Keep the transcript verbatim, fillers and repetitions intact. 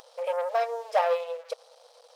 thì mình mang giày